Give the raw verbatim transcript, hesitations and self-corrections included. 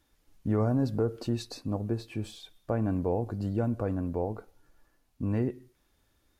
Johannes Baptist Norbertus Pijnenborg, dit Jan Pijnenborg, naît